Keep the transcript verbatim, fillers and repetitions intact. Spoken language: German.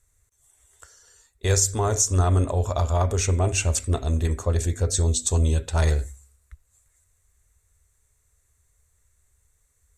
Erstmals nahmen auch arabische Mannschaften an dem Qualifikationsturnier teil.